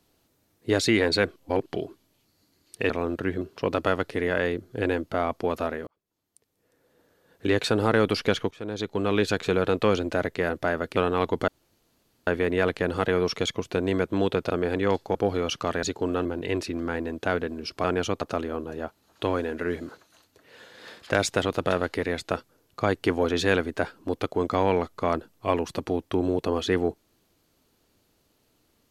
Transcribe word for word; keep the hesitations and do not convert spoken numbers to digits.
Ja siihen se loppuu. Erlan ryhmä sotapäiväkirja ei enempää apua tarjoa. Lieksan harjoituskeskuksen esikunnan lisäksi löydän toisen tärkeän päiväkirjan alkupäivien jälkeen harjoituskeskusten nimet muutetaan miehen joukkoon Pohjois-Karjala-esikunnan ensimmäinen täydennyspataljoona ja sotataljoona ja toinen ryhmä. Tästä sotapäiväkirjasta kaikki voisi selvitä, mutta kuinka ollakaan, alusta puuttuu muutama sivu.